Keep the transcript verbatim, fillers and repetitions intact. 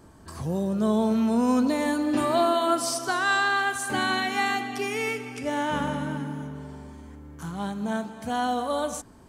この胸のささやきがあなたを